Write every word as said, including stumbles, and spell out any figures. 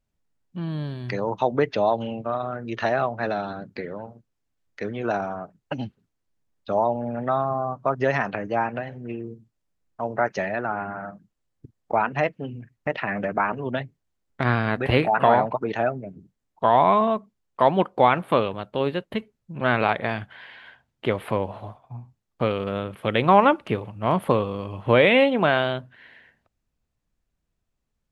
Ừm, Kiểu không biết chỗ ông có như thế không, hay là kiểu kiểu như là chỗ ông nó có giới hạn thời gian đấy, như ông ra trễ là quán hết hết hàng để bán luôn đấy. à Biết thế quán ngoài ông có có bị thế không nhỉ? có có một quán phở mà tôi rất thích mà lại à, kiểu phở phở phở đấy ngon lắm, kiểu nó phở Huế nhưng mà